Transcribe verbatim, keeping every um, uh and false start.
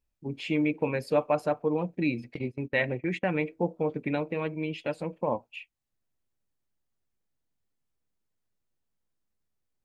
o time começou a passar por uma crise, crise interna, justamente por conta que não tem uma administração forte.